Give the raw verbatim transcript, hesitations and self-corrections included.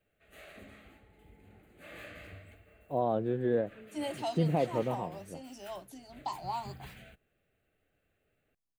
哦，就是心态调整好了，心里觉得我自己能摆烂了。